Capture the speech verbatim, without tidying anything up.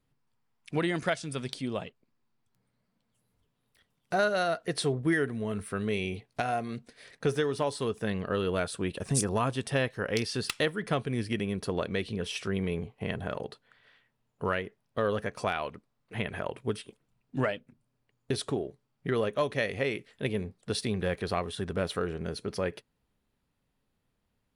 What are your impressions of the Q Lite? Uh, it's a weird one for me. Um, because there was also a thing early last week. I think Logitech or Asus, every company is getting into like making a streaming handheld, right? Or like a cloud handheld, which right is cool. You're like, okay, hey, and again, the Steam Deck is obviously the best version of this, but it's like,